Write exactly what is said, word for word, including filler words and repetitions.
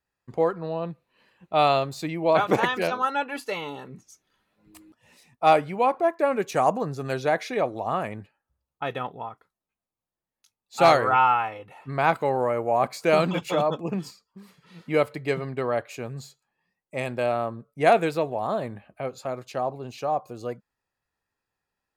important one. Um, so you walk About back time down. Someone understands. Uh, you walk back down to Choblin's, and there's actually a line. I don't walk. Sorry. I ride. McElroy walks down to Choblin's. You have to give him directions. And um, yeah, there's a line outside of Choblin's shop. There's like